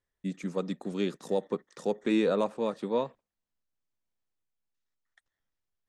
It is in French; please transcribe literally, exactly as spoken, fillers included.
Et tu vas découvrir trois, pa- trois pays à la fois, tu vois?